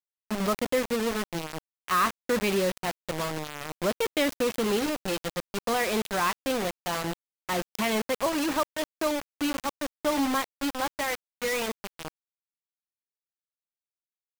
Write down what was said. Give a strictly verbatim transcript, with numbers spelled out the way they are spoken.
look at their Google reviews, ask for video testimonials, look at their social media pages if people are interacting with them as tenants, like, oh, you helped us so, you helped us so much, we loved our experience.